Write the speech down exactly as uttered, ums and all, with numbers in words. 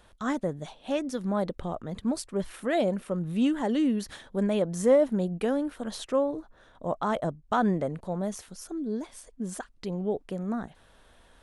Either the heads of my department must refrain from view-halloos when they observe me going for a stroll, or I abandon commerce for some less exacting walk in life.